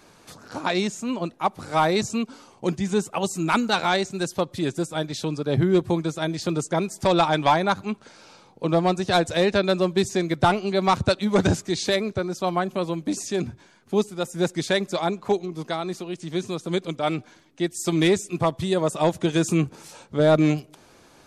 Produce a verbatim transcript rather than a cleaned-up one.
reißen und abreißen und dieses Auseinanderreißen des Papiers, das ist eigentlich schon so der Höhepunkt, das ist eigentlich schon das ganz Tolle an Weihnachten. Und wenn man sich als Eltern dann so ein bisschen Gedanken gemacht hat über das Geschenk, dann ist man manchmal so ein bisschen, wusste, dass sie das Geschenk so angucken und gar nicht so richtig wissen, was damit. Und dann geht's zum nächsten Papier, was aufgerissen werden